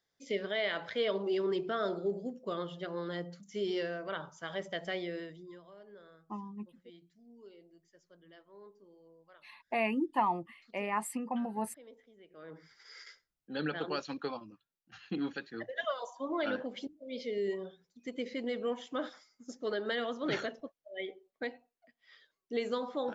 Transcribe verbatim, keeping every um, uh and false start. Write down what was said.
C'est vrai, après, on, et on n'est pas un gros groupe, quoi, hein. Je veux dire, on a tout est, euh, voilà, ça reste à taille euh, vigneronne. euh, Ah, on que- fait tout, et de- que ça soit de la vente au, voilà, É, então, tout é, est assim à como peu você. près maîtrisé quand même. Même la Alors, préparation de commandes. Vous faites tout. en ce moment, et le Ouais. confinement, oui, j'ai- tout était fait de mes blanches mains, parce qu'on a malheureusement, on n'avait pas trop de travail. Ouais. Les enfants